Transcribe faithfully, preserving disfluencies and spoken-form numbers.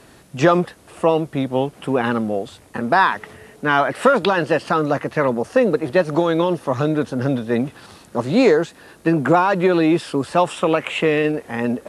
jumped from people to animals and back. Now, at first glance, that sounds like a terrible thing, but if that's going on for hundreds and hundreds of years, then gradually, through self-selection and